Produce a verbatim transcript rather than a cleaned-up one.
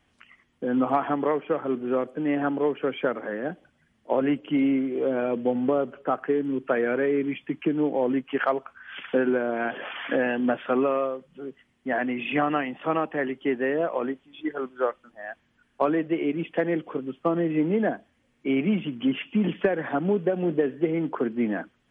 إنها هم روشة هالبزارتني هم روشة شرعية عليكي بومبا بتاقين وطيارة ريشتكنوا عليكي خلق المسألة يعني جيانا إنسانا تالي كده عليكي جي هالبزارتنها علي ده إيريش تاني الكردستان جنينة إيريش جشتيل سر همو دمو دزدهن كردينة